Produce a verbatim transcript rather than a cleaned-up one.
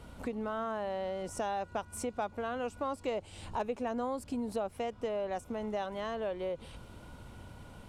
Aucunement, euh, ça participe à plein. Là, je pense qu'avec l'annonce qu'il nous a faite euh, la semaine dernière, là, le